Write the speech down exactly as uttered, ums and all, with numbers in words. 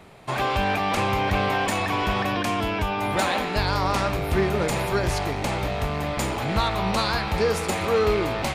Right now I'm feeling frisky, my mind disapproves.